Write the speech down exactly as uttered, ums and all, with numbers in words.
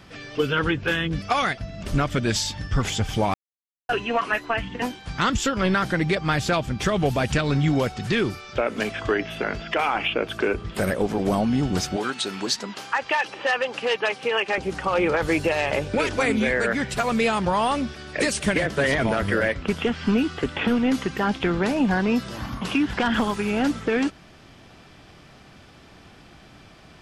with everything. All right, enough of this persiflage. Oh, you want my question? I'm certainly not going to get myself in trouble by telling you what to do. That makes great sense. Gosh, that's good. That I overwhelm you with words and wisdom? I've got seven kids. I feel like I could call you every day. Wait, wait, you, you're telling me I'm wrong? Disconnect. Yes, I am, Doctor Ray. You just need to tune in to Doctor Ray, honey. She's got all the answers.